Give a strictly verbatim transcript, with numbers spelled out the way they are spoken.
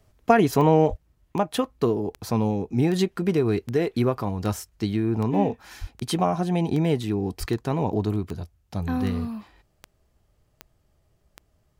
ぱりその、まあ、ちょっとそのミュージックビデオで違和感を出すっていうのの一番初めにイメージをつけたのはオドループだったんで、